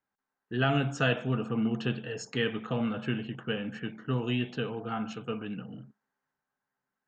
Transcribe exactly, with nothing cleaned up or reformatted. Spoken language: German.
Lange Zeit wurde vermutet, es gäbe kaum natürliche Quellen für chlorierte organische Verbindungen.